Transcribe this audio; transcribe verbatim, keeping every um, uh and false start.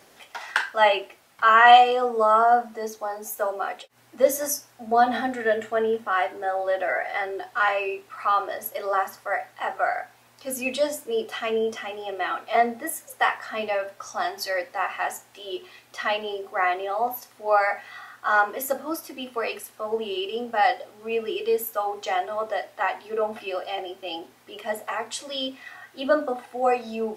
Like, I love this one so much. This is one hundred twenty-five milliliter, and I promise it lasts forever. Because you just need tiny, tiny amount. And this is that kind of cleanser that has the tiny granules for, um, it's supposed to be for exfoliating, but really it is so gentle that, that you don't feel anything. Because actually, even before you